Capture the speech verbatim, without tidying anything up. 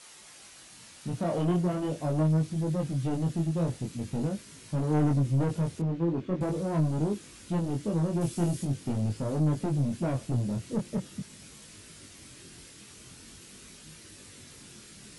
Mesela olur da hani Allah nasip ederse cennete gidersek mesela, hani öyle bir ziyaret hakkımız olursa ben o anları cennette bana gösterilsin istiyorum mesela. Onlar kesinlikle aklımda.